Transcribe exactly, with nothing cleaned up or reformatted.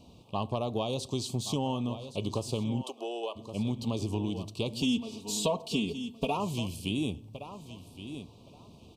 Lá no Paraguai as coisas funcionam, a educação é muito boa, é muito mais evoluída do que aqui. Só que, para viver,